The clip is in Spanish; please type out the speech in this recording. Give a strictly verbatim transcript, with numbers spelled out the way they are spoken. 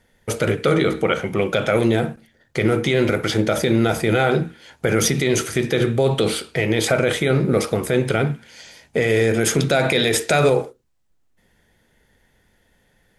Los territorios, por ejemplo en Cataluña, que no tienen representación nacional, pero sí tienen suficientes votos en esa región, los concentran. Eh, resulta que el Estado